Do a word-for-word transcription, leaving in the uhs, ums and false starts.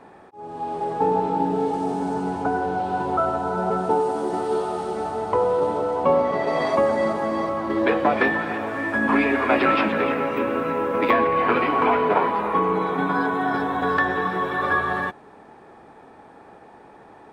Bit by bit, creative imagination began building art world.